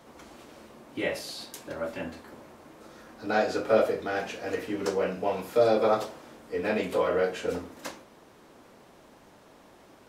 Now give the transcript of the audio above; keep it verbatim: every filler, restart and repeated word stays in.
Yes, they're identical. And that is a perfect match, and if you would have went one further in any direction,